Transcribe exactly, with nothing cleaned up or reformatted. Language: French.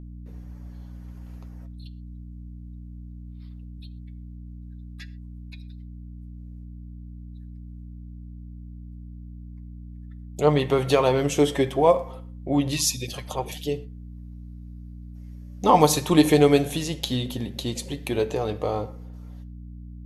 Non, mais ils peuvent dire la même chose que toi, ou ils disent c'est des trucs trafiqués. Non, moi, c'est tous les phénomènes physiques qui, qui, qui expliquent que la Terre n'est pas.